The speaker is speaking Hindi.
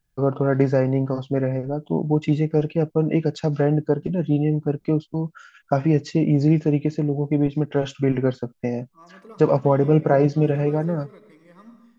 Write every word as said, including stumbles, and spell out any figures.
अगर थोड़ा डिजाइनिंग का उसमें रहेगा तो वो चीजें करके अपन एक अच्छा ब्रांड करके ना रीनेम करके उसको काफी अच्छे इजीली तरीके से लोगों के बीच में ट्रस्ट बिल्ड कर सकते हैं। हाँ मतलब जब हर जगह अफोर्डेबल एक प्राइस में लोकल रहेगा लोकल ना। फ्लेवर रखेंगे हम,